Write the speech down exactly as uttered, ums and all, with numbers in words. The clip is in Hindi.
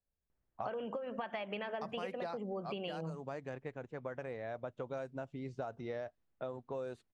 और अब उनको भी पता है बिना अब गलती के भाई तो मैं क्या, कुछ बोलती अब नहीं क्या हूँ। करूं भाई, घर के खर्चे बढ़ रहे हैं, बच्चों का इतना फीस जाती है, अ, को